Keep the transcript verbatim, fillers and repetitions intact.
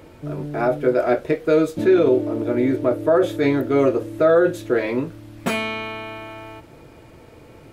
Um, after that, I pick those two. I'm going to use my first finger, go to the third string,